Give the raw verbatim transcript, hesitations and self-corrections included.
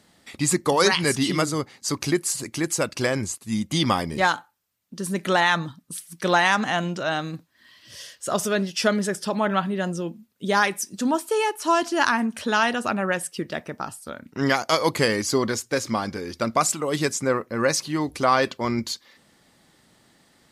Diese goldene, Rescue. Die immer so, so glitz, glitzert, glänzt, die, die meine ich. Ja, das ist eine Glam. Das ist Glam und ähm, ist auch so, wenn die Germany's Next Topmodel machen, die dann so, ja, jetzt, du musst dir jetzt heute ein Kleid aus einer Rescue-Decke basteln. Ja, okay, so, das, das meinte ich. Dann bastelt euch jetzt eine Rescue-Kleid und